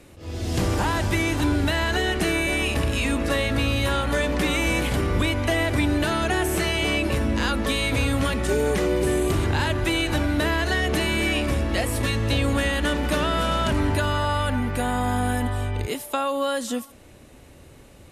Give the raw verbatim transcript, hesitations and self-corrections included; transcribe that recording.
If I was your